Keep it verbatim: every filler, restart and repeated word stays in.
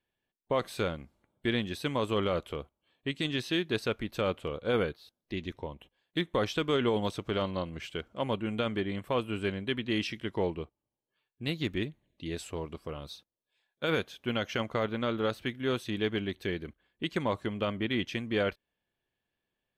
Bak sen, birincisi mazzolato, ikincisi desapitato, evet, dedi Kont. İlk başta böyle olması planlanmıştı ama dünden beri infaz düzeninde bir değişiklik oldu. Ne gibi? Diye sordu Franz. Evet, dün akşam Kardinal Raspigliosi ile birlikteydim. İki mahkumdan biri için bir er